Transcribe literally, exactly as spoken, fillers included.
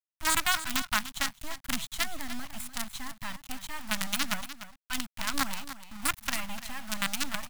पोर्गा आणि पाश्चात्य ख्रिश्चन धर्म इस्टरच्या तारखेच्या गणनेवर आणि त्यामुळे गुड फ्रायडेच्या गणनेवर